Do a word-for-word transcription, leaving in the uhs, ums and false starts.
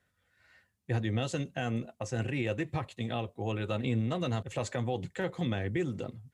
Vi hade ju med oss en, en, alltså en redig packning alkohol redan innan den här flaskan vodka kom med i bilden.